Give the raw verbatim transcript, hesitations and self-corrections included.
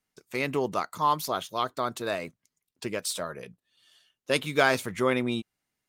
FanDuel.com slash locked on today to get started. Thank you guys for joining me